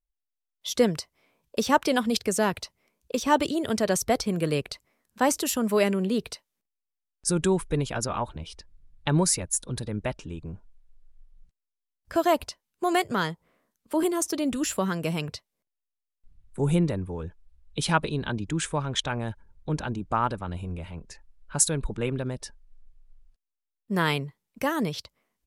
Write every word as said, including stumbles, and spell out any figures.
»Stimmt. Ich hab dir noch nicht gesagt. Ich habe ihn unter das Bett hingelegt. Weißt du schon, wo er nun liegt?« »So doof bin ich also auch nicht. Er muss jetzt unter dem Bett liegen.« »Korrekt. Moment mal. Wohin hast du den Duschvorhang gehängt?« »Wohin denn wohl? Ich habe ihn an die Duschvorhangstange und an die Badewanne hingehängt. Hast du ein Problem damit?« »Nein, gar nicht.